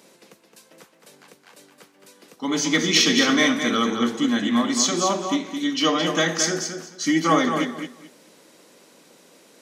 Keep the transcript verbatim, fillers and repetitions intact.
Come si capisce chiaramente dalla copertina di Maurizio Dotti, il giovane Tex si ritrova in